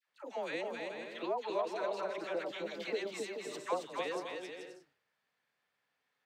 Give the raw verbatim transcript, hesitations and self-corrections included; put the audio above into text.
convênio, que logo, logo será aplicando aqui e queremos esse próximo mês.